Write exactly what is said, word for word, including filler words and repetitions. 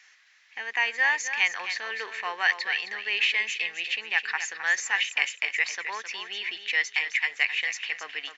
Advertisers can also look forward to innovations in reaching their customers, such as addressable T V features and transactions capability.